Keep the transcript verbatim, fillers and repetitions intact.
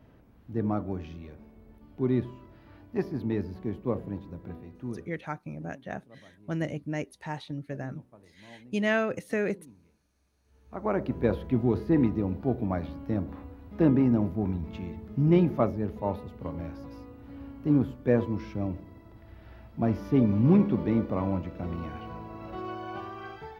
demagogia. Por isso, nesses meses que eu estou à frente da prefeitura... That's what you're talking about, Jeff, one that ignites passion for them. You know, so it's... Agora que peço que você me dê um pouco mais de tempo, também não vou mentir, nem fazer falsas promessas. Tenho os pés no chão, mas sei muito bem para onde caminhar.